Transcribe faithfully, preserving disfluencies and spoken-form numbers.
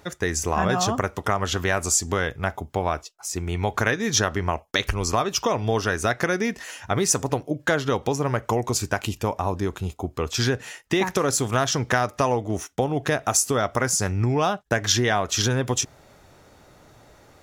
v tej zlave, ano. Čo predpokladám, že viac asi bude nakupovať asi mimo kredit, že aby mal peknú zlavičku, ale môže aj za kredit a my sa potom u každého pozrieme, koľko si takýchto audiokníh kúpil. Čiže tie, tak. Ktoré sú v našom katalógu v ponuke a stoja presne nula, tak žiaľ, čiže nepočítam